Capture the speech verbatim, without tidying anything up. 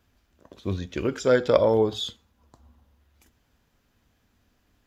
So sieht die Rückseite aus.